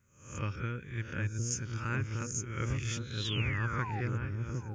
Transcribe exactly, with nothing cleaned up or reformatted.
in einen zentralen Platz im öffentlichen Nahverkehr